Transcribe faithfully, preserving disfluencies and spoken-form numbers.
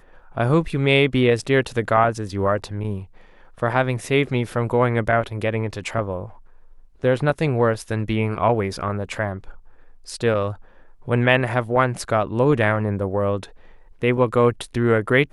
I hope you may be as dear to the gods as you are to me, for having saved me from going about and getting into trouble. There's nothing worse than being always on the tramp. Still, when men have once got low down in the world, they will go through a great